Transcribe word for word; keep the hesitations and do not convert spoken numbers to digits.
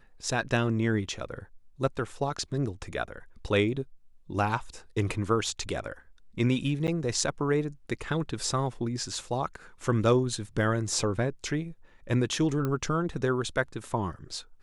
sat down near each other, let their flocks mingle together, played, laughed, and conversed together. In the evening they separated the Count of Saint Felice's flock from those of Baron Servetri, and the children returned to their respective farms.